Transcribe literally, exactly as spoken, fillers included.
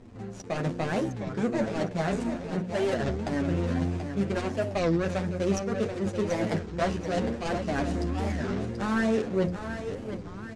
Spotify, Google Podcasts, and Player F M. You can also follow us on Facebook and Instagram at Fresh Blend Podcast. I would